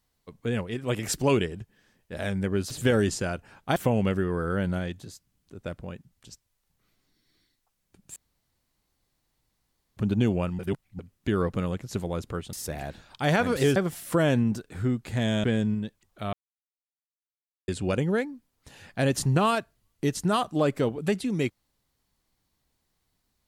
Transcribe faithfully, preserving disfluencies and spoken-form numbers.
you know, it like exploded, and there was very sad. I had foam everywhere, and I just at that point just opened a new one with the beer opener like a civilized person. Sad. I have a, I have a friend who can open uh, his wedding ring, and it's not it's not like a they do make